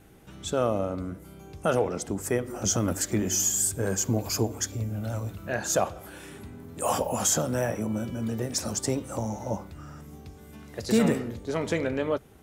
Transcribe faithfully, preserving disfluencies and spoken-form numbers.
Så, øhm, og så var der stue fem, og sådan nogle forskellige øh, små såmaskiner derude. Ja. Så, og, og sådan er jo med, med, med den slags ting. Og, og altså det, er det, det. det er sådan nogle ting, der er nemmere